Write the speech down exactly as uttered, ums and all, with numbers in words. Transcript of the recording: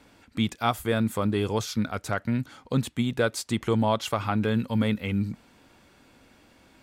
Biet abwehren von den russischen Attacken und biet dat diplomatisch verhandeln um ein Ende